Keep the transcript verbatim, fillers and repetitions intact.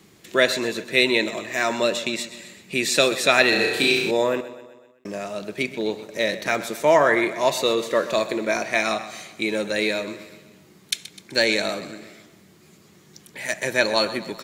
expressing his opinion on how much he's he's so excited that Keith won. And, uh, the people at Time Safari also start talking about how, you know, they um, they um, ha have had a lot of people